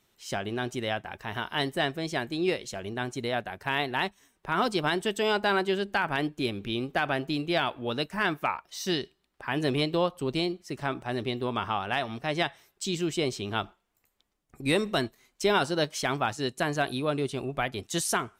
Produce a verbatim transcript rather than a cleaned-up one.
小铃铛记得要打开哈，按赞、分享、订阅，小铃铛记得要打开。来，盘后解盘最重要当然就是大盘点评、大盘定调。我的看法是盘整偏多，昨天是看盘整偏多嘛，好，来我们看一下技术线型哈。原本姜老师的想法是站上一万六千五百点之上，